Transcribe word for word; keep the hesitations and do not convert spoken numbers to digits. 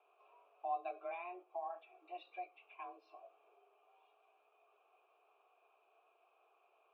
for the Grand Port District Council.